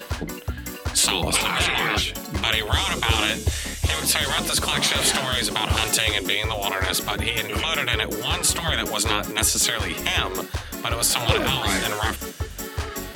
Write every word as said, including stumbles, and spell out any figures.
So uh, but he wrote about it. He, so he wrote this collection of stories about hunting and being in the wilderness, but he included in it one story that was not necessarily him, but it was someone else. And